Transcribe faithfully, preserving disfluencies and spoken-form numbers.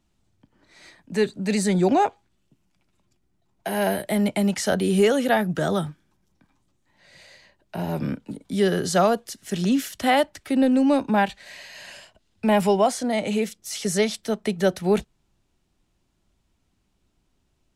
Er, er is een jongen uh, en, en ik zou die heel graag bellen. Um, je zou het verliefdheid kunnen noemen, maar mijn volwassene heeft gezegd dat ik dat woord